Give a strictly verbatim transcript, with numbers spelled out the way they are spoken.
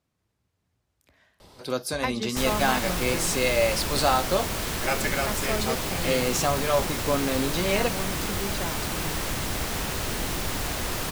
Congratulazione di Ingegner Ganga che si è sposato. Grazie, grazie, ciao a tutti. E siamo di nuovo qui con l'ingegnere.